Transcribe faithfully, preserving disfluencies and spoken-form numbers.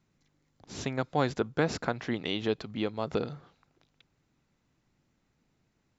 Singapore is the best country in Asia to be a mother